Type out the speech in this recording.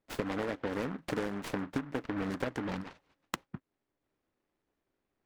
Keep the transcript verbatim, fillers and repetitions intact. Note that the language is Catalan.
De manera coherent, creen sentit de comunitat humana.